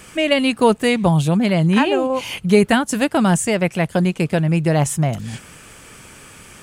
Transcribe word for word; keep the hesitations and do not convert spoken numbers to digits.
Mélanie Côté, bonjour Mélanie. Allô. Gaétan, tu veux commencer avec la chronique économique de la semaine?